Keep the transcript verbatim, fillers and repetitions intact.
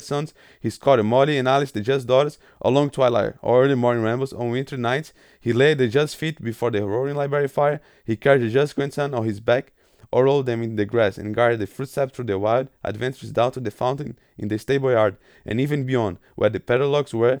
suns, he scouted Molly and Alice, the Just Daughters, along twilight or early morning rambles on winter nights. He laid the Just feet before the roaring library fire. He carried the Just grandson on his back, or rolled them in the grass, and guided the footsteps through the wild adventures down to the fountain in the stable yard, and even beyond, where the padlocks were